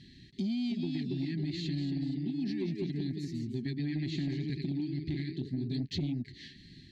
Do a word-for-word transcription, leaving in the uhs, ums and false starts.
I dowiadujemy się dużo informacji. Dowiadujemy się, że technologia piratów, modem Ching,